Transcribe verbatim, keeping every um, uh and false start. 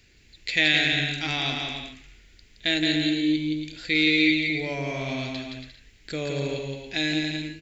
can up, and he would go and